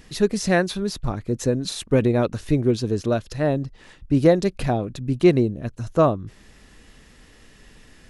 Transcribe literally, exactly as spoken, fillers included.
He took his hands from his pockets and, spreading out the fingers of his left hand, began to count, beginning at the thumb.